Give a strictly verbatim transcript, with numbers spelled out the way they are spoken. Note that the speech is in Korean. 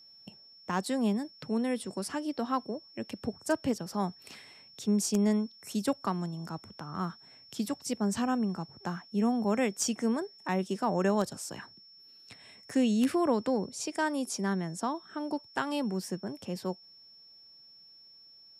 나중에는 돈을 주고 사기도 하고 이렇게 복잡해져서 김 씨는 귀족 가문인가 보다, 귀족 집안 사람인가 보다 이런 거를 지금은 알기가 어려워졌어요. 그 이후로도 시간이 지나면서 한국 땅의 모습은 계속